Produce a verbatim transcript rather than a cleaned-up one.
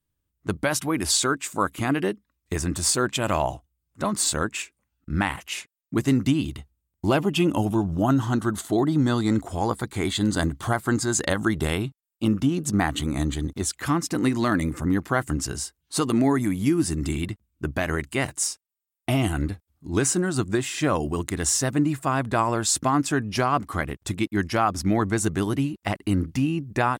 The best way to search for a candidate isn't to search at all. Don't search. Match with Indeed. Leveraging over one hundred forty million qualifications and preferences every day, Indeed's matching engine is constantly learning from your preferences. So the more you use Indeed, the better it gets. And listeners of this show will get a seventy-five dollars sponsored job credit to get your jobs more visibility at Indeed dot